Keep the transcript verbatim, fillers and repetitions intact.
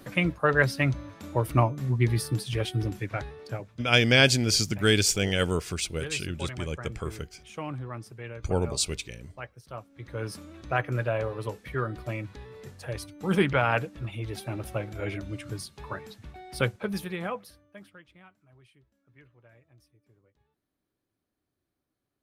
working, progressing, or if not, we'll give you some suggestions and feedback to help. I imagine this is the greatest thing ever for Switch. Really it would just be like the perfect Sean, who runs Subito, portable Switch game. Like the stuff because back in the day where it was all pure and clean, it tasted really bad, and he just found a flavored version, which was great. So hope this video helped. Thanks for reaching out, and I wish you a beautiful day and see you through the week.